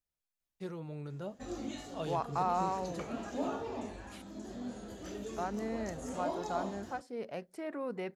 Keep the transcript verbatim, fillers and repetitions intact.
회로 먹는다? 아, 예, 와, 근데 그 아우. 진짜 나는 맞아. 나는 사실 액체로 내